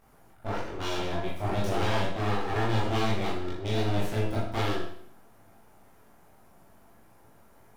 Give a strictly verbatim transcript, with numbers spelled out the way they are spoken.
la riforma del Ronald Reagan nel millenovecentottanta